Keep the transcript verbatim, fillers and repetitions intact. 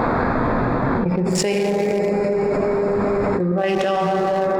You can see the radar